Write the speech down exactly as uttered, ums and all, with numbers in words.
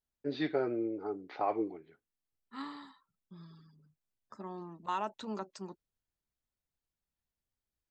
한 시간 한 사 분 걸려. 음, 그럼 마라톤 같은 거